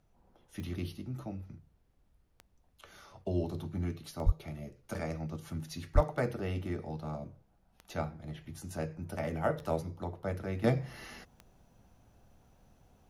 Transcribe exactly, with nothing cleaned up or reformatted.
für die richtigen Kunden. Oder du benötigst auch keine dreihundertfünfzig Blogbeiträge oder, tja, meine Spitzenzeiten dreieinhalbtausend Blogbeiträge.